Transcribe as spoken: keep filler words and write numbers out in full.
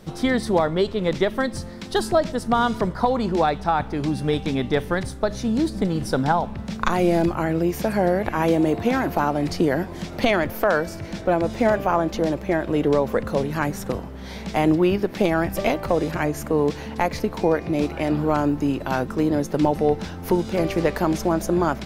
Volunteers who are making a difference, just like this mom from Cody who I talked to who's making a difference, but she used to need some help. I am Arlisa Hurd. I am a parent volunteer, parent first, but I'm a parent volunteer and a parent leader over at Cody High School. And we, the parents at Cody High School, actually coordinate and run the uh, Gleaners, the mobile food pantry that comes once a month.